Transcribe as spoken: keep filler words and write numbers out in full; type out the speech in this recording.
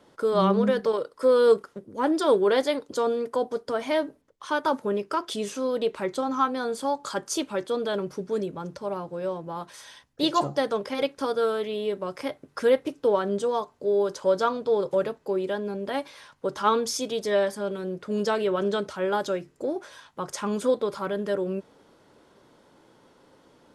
그 음, 아무래도 그 완전 오래전 전 거부터 해 하다 보니까 기술이 발전하면서 같이 발전되는 부분이 많더라고요. 막 그쵸. 삐걱대던 캐릭터들이 막 캐- 그래픽도 안 좋았고 저장도 어렵고 이랬는데 뭐 다음 시리즈에서는 동작이 완전 달라져 있고 막 장소도 다른 데로